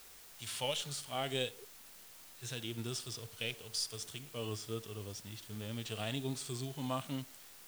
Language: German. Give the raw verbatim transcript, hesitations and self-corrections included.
die Forschungsfrage ist halt eben das, was auch prägt, ob es was Trinkbares wird oder was nicht. Wenn wir irgendwelche Reinigungsversuche machen,